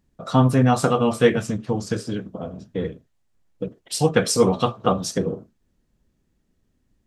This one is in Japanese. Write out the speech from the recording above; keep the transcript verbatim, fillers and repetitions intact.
完全に朝方の生活に強制するとかなくて、そうってやっぱすごい分かったんですけど、